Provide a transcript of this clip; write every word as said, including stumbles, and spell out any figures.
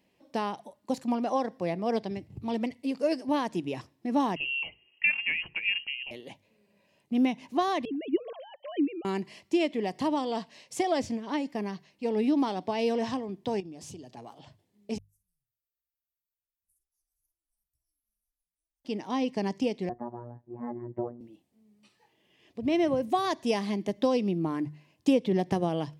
koska me olemme orpoja, me odotamme, me olemme vaativia, me vaadimme. Niin me vaadimme toimimaan tietyllä tavalla sellaisena aikana, jolloin Jumalapa ei ole halunnut toimia sillä tavalla. Aikana tietyllä tavalla hän toimii. Mutta me emme voi vaatia häntä toimimaan tietyllä tavalla